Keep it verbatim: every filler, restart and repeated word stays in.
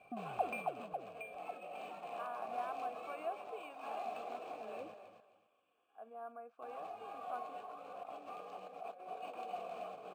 A minha mãe foi assim, né? A minha mãe foi assim, só que